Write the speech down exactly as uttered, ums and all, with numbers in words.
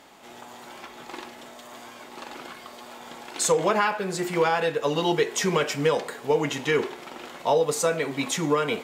So what happens if you added a little bit too much milk? What would you do? All of a sudden it would be too runny.